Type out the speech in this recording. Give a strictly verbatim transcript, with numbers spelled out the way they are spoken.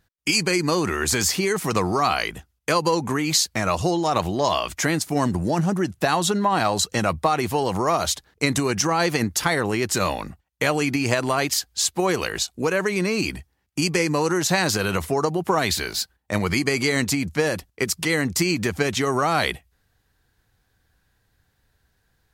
eBay Motors is here for the ride. Elbow grease and a whole lot of love transformed one hundred thousand miles and a body full of rust into a drive entirely its own. L E D headlights, spoilers, whatever you need. eBay Motors has it at affordable prices. And with eBay Guaranteed Fit, it's guaranteed to fit your ride.